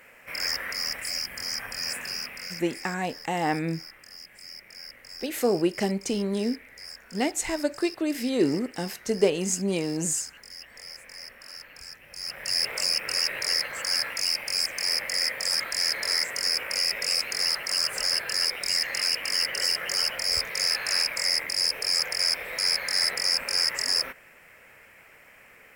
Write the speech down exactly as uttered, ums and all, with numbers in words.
the I am. Before we continue, let's have a quick review of today's news.